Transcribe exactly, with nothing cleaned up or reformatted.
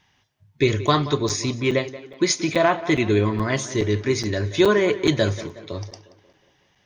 Per quanto possibile, questi caratteri dovevano essere presi dal fiore e dal frutto.